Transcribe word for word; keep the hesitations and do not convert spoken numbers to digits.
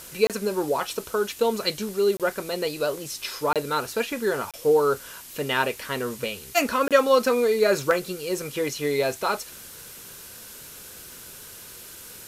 If you guys have never watched the Purge films, I do really recommend that you at least try them out, especially if you're in a horror fanatic kind of vein. And comment down below, tell me what your guys' ranking is. I'm curious to hear your guys' thoughts.